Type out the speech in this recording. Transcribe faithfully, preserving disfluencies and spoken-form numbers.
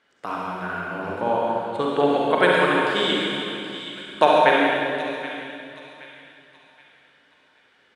ตามมาแล้วก็ส่วนตัวผมก็เป็นคนหนึ่งที่ตกเป็น